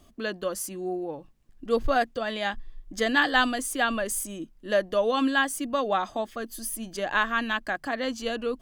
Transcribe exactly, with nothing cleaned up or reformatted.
kple dɔ si wòwɔ. Ɖoƒe etɔ̃lia, dze na le ame sia ame si le dɔ wɔm la si be wòaxɔ fetu si dze aha nakaka ɖe edzi eɖokui